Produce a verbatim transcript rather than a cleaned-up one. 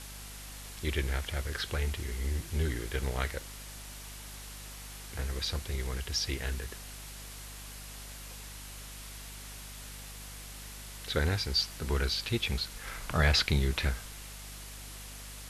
You didn't have to have it explained to you. You knew you didn't like it. And it was something you wanted to see ended. So in essence, the Buddha's teachings are asking you to